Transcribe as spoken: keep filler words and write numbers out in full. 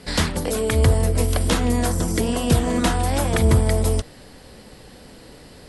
Everything I see in my head.